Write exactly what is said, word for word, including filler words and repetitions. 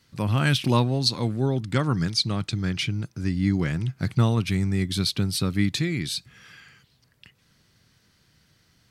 The highest levels of world governments, not to mention the U N, acknowledging the existence of E Ts.